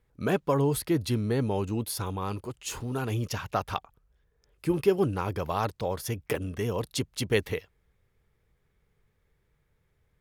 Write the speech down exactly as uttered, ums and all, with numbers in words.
میں پڑوس کے جم میں موجود سامان کو چھونا نہیں چاہتا تھا کیونکہ وہ ناگوار طور سے گندے اور چپچپے تھے۔